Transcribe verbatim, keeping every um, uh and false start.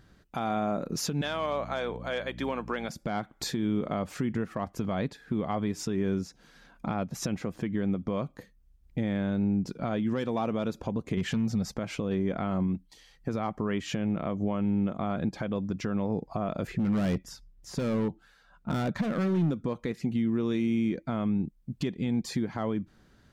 Uh, so now I, I do want to bring us back to uh, Friedrich Rotzeweite, who obviously is uh, the central figure in the book. And uh, you write a lot about his publications, and especially um, his operation of one uh, entitled The Journal uh, of Human Rights. So uh, kind of early in the book, I think you really um, get into how he